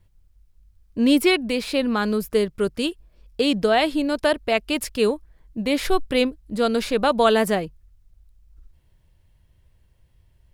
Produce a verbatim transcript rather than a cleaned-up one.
নিজের দেশের মানুষদের প্রতি এই দয়াহীনতার প্যাকেজকেও দেশপ্রেম জনসেবা বলা যায়।